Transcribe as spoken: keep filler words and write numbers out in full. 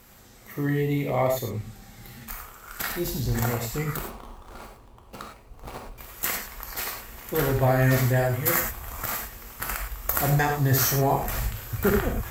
Pretty awesome. This is interesting. A little biome down here. A mountainous swamp.